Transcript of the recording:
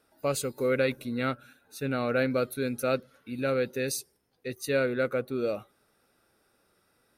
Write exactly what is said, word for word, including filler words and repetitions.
Pasoko eraikina zena orain batzuentzat hilabetez etxea bilakatu da.